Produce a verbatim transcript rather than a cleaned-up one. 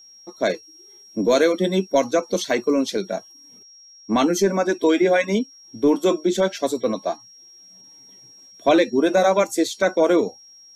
হয় গড়ে ওঠেনি পর্যাপ্ত সাইক্লোন শেল্টার, মানুষের মাঝে তৈরি হয়নি দুর্যোগ বিষয়ক সচেতনতা, ফলে ঘুরে দাঁড়াবার চেষ্টা করেও